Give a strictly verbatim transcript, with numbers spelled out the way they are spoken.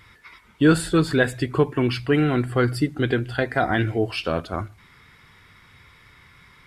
Justus lässt die Kupplung springen und vollzieht mit dem Trecker einen Hochstarter.